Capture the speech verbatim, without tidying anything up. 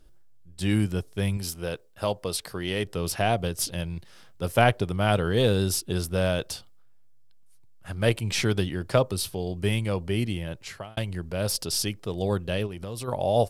do the things that help us create those habits. And the fact of the matter is, is that making sure that your cup is full, being obedient, trying your best to seek the Lord daily, those are all